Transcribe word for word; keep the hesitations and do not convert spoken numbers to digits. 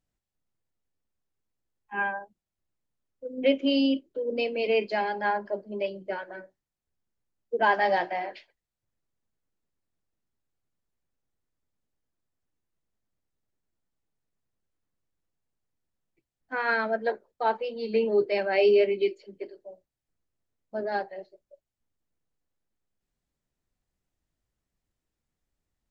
हाँ। उम्र थी तूने मेरे जाना कभी नहीं जाना। पुराना गाना है। हाँ मतलब काफी हीलिंग होते हैं भाई अरिजीत सिंह के तो song। मजा आता है सुनने